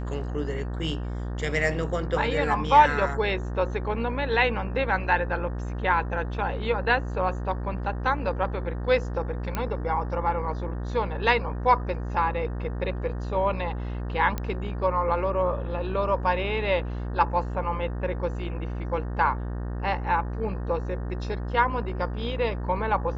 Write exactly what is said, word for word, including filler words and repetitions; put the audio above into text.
concludere qui, cioè mi rendo conto Ma che io della non mia... voglio questo, secondo me lei non deve andare dallo psichiatra, cioè io adesso la sto contattando proprio per questo, perché noi dobbiamo trovare una soluzione. Lei non può pensare che tre persone che anche dicono la loro, la, il loro parere la possano mettere così in difficoltà. Eh, appunto, se cerchiamo di capire come la possiamo